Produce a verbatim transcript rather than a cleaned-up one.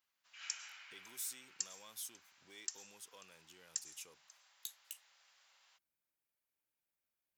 Egusi na one soup wey almost all Nigerians dey chop.